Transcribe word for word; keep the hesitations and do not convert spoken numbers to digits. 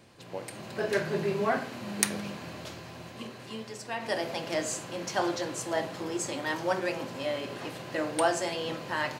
But there could be more? You, you described it, I think, as intelligence-led policing, and I'm wondering uh, if there was any impact